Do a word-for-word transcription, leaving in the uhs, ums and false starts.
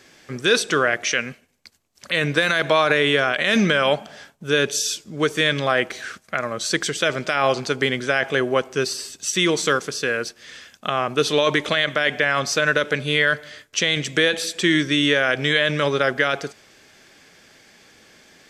from this direction. And then I bought a uh, end mill that's within like, I don't know, six or seven thousandths of being exactly what this seal surface is. Um, this will all be clamped back down, centered up in here, change bits to the uh, new end mill that I've got. To